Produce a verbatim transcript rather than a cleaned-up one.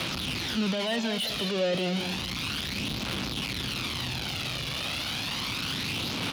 Ну давай, значит, поговорим.